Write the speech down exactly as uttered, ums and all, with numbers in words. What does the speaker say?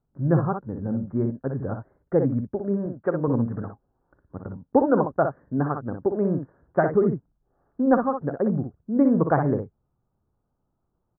ꯅꯍꯥꯛꯅ ꯂꯝꯖꯦꯟ ꯑꯗꯨꯗ ꯀꯔꯤꯒꯤ ꯄꯨꯛꯅꯤꯡ ꯆꯪꯕ ꯉꯝꯗ꯭ꯔꯤꯕꯅꯣ? ꯃꯇꯝ ꯄꯨꯝꯅꯃꯛꯇ ꯅꯍꯥꯛꯅ ꯄꯨꯛꯅꯤꯡ ꯆꯥꯏꯊꯣꯛꯏ꯫ ꯅꯍꯥꯛꯅ ꯑꯩꯕꯨ ꯅꯤꯡꯕ ꯀꯥꯏꯍꯜꯂꯦ꯫